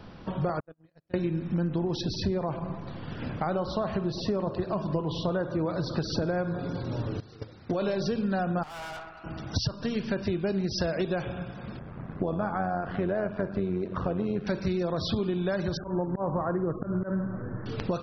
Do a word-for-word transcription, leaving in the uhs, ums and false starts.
بعد المئتين من دروس السيرة على صاحب السيرة أفضل الصلاة وأزكى السلام. ولا زلنا مع سقيفة بني ساعدة ومع خلافة خليفة رسول الله صلى الله عليه وسلم